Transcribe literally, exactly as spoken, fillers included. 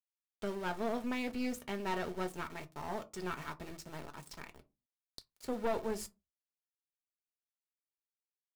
the level of my abuse and that it was not my fault did not happen until my last time. So what was